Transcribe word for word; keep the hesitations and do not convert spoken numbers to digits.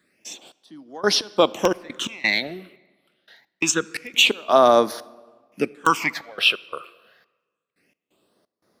to worship a perfect king is a picture of the perfect worshiper.